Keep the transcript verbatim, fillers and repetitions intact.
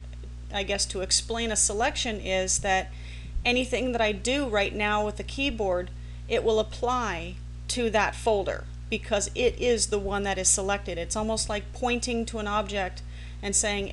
I guess to explain a selection is that anything that I do right now with the keyboard, it will apply to that folder because it is the one that is selected. It's almost like pointing to an object and saying